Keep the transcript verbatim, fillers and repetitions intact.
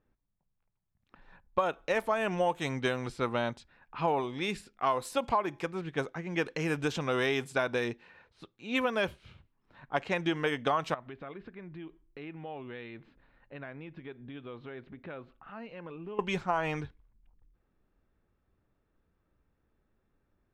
But if I am walking during this event, I will at least, I'll still probably get this because I can get eight additional raids that day. So even if I can't do Mega Garchomp beats, at least I can do eight more raids. And I need to get do those raids because I am a little behind